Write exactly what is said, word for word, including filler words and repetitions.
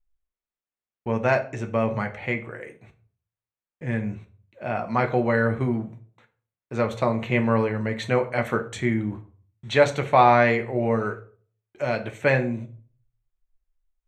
Well, that is above my pay grade. And uh, Michael Ware, who, as I was telling Cam earlier, makes no effort to justify or uh, defend